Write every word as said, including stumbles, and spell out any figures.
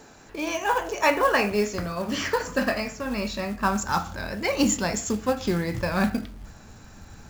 You know, I don't like this, you know, because the explanation comes after. Then it's like super curated one.